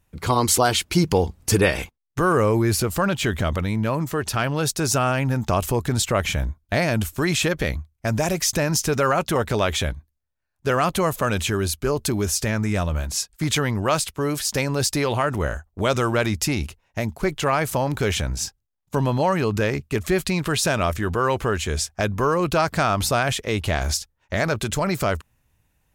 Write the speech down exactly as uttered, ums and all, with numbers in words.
com slash people today. Burrow is a furniture company known for timeless design and thoughtful construction, and free shipping, and that extends to their outdoor collection. Their outdoor furniture is built to withstand the elements, featuring rust-proof stainless steel hardware, weather-ready teak, and quick-dry foam cushions. For Memorial Day, get fifteen percent off your Burrow purchase at burrow dot com slash A cast, and up to twenty-five percent